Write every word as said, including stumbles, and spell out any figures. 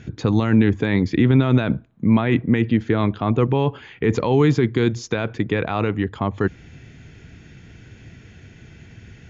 to learn new things. Even though that might make you feel uncomfortable, it's always a good step to get out of your comfort